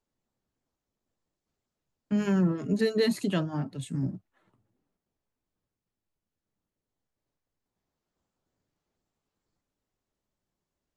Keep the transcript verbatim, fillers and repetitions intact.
うん、全然好きじゃない、私も。